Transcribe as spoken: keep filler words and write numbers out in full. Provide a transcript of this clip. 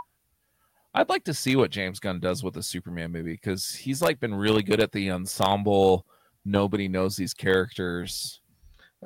I'd like to see what James Gunn does with a Superman movie, because he's like been really good at the ensemble. Nobody knows these characters.